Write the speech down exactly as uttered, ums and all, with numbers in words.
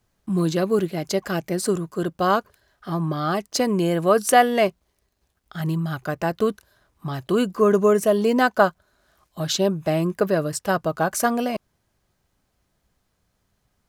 म्हज्या भुरग्याचें खातें सुरू करपाक हांव मातशें नेर्वोझ जाल्लें आनी म्हाका तातूंत मातूय गडबड जाल्ली नाका अशें बँक वेवस्थापकाक सांगलें.